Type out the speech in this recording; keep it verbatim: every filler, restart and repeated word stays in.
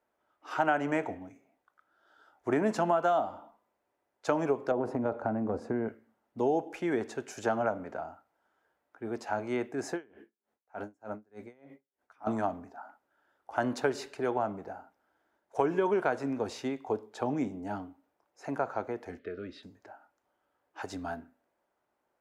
하나님의 공의. 우리는 저마다 정의롭다고 생각하는 것을 높이 외쳐 주장을 합니다. 그리고 자기의 뜻을 다른 사람들에게 강요합니다. 관철시키려고 합니다. 권력을 가진 것이 곧 정의인 양 생각하게 될 때도 있습니다. 하지만